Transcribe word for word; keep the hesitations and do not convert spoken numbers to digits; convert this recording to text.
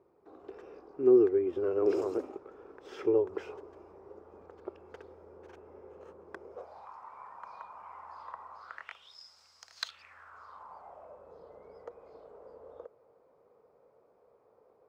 Another reason I don't like slugs.